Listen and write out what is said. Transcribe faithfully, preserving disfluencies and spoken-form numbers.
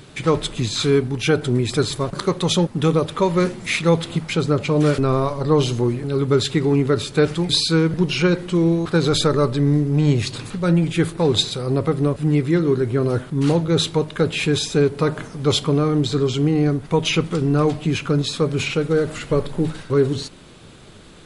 Środki z budżetu ministerstwa, tylko to są dodatkowe środki przeznaczone na rozwój Lubelskiego Uniwersytetu z budżetu prezesa Rady Ministrów. Chyba nigdzie w Polsce, a na pewno w niewielu regionach mogę spotkać się z tak doskonałym zrozumieniem potrzeb nauki i szkolnictwa wyższego jak w przypadku województwa